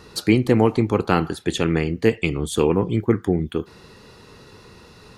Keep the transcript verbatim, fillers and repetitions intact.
La spinta è molto importante specialmente, e non solo, in quel punto.